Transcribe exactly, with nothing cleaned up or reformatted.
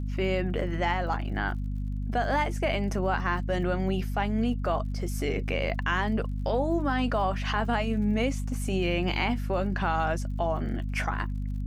confirmed their lineup. But let's get into what happened when we finally got to circuit, and oh my gosh, have I missed seeing F one cars on track.